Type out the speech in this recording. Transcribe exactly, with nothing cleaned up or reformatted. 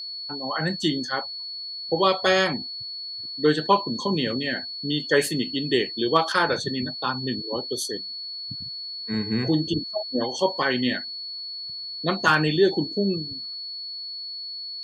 เนาะอันนั้นจริงครับเพราะว่าแป้งโดยเฉพาะกลุ่มข้าวเหนียวเนี่ยมีไกลซีมิกอินเด็กซ์หรือว่าค่าดัชนีน้ำตาล หนึ่งร้อยเปอร์เซ็นต์ คุณกินข้าวเหนียวเข้าไปเนี่ยน้ำตาลในเลือดคุณพุ่ง